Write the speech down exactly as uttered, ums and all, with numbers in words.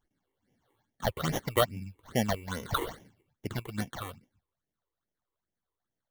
I pressed the button for my wish. It didn't come.